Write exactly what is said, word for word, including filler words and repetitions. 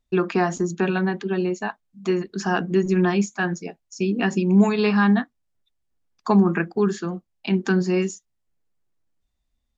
lo que hace es ver la naturaleza des- o sea, desde una distancia, ¿sí? Así muy lejana como un recurso. Entonces,